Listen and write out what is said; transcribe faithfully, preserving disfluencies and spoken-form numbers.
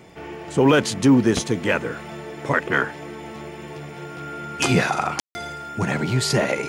So let's do this together, partner. Yeah, whatever you say.